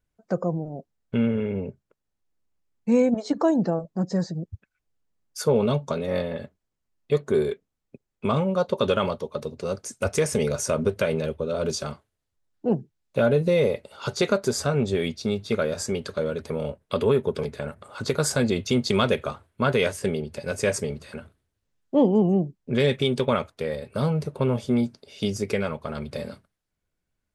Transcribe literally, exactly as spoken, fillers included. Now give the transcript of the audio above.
たかも。うん。えー、短いんだ、夏休み。そう、なんかね、よく漫画とかドラマとかだと夏、夏休みがさ、舞台になることあるじゃん。うん。で、あれで、はちがつさんじゅういちにちが休みとか言われても、あ、どういうことみたいな。はちがつさんじゅういちにちまでか。まで休みみたいな。夏休みみたいな。うんうんうん。で、ピンとこなくて、なんでこの日に、日付なのかなみたいな。